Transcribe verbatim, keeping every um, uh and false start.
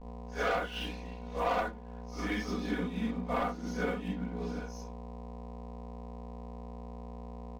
sehr geschichtlichen Fragen sowie zur Theologie und Praxis der Bibelübersetzung.